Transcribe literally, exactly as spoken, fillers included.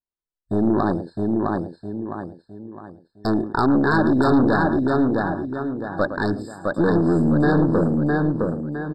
and life, and life, and life, and life. And I'm not a young guy, young guy, young guy, but I, but I remember, remember, remember.